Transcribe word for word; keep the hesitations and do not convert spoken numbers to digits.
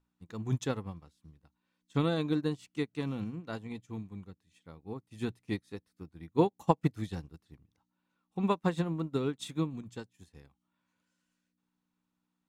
그러니까 문자로만 받습니다. 전화 연결된 식객께는 나중에 좋은 분과 드시라고 디저트 케이크 세트도 드리고 커피 두 잔도 드립니다. 혼밥 하시는 분들 지금 문자 주세요.